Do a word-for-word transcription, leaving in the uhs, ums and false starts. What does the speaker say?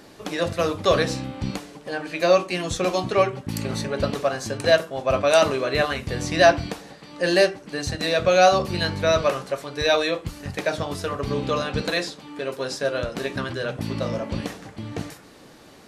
y dos traductores. El amplificador tiene un solo control que nos sirve tanto para encender como para apagarlo y variar la intensidad, el L E D de encendido y apagado y la entrada para nuestra fuente de audio. En este caso vamos a usar un reproductor de eme pe tres, pero puede ser directamente de la computadora, por ejemplo.